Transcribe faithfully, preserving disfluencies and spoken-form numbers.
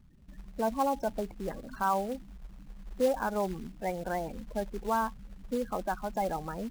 แล้วถ้าเราจะไปเถียงเขาด้วยอารมณ์แรงๆเธอคิดว่าพี่เขาจะเข้าใจเราไหม